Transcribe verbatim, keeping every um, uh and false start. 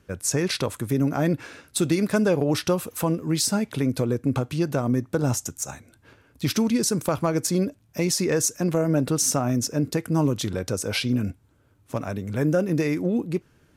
der Zellstoffgewinnung ein. Zudem kann der Rohstoff von Recycling-Toilettenpapier damit belastet sein. Die Studie ist im Fachmagazin A C S Environmental Science and Technology Letters erschienen. Von einigen Ländern in der E U gibt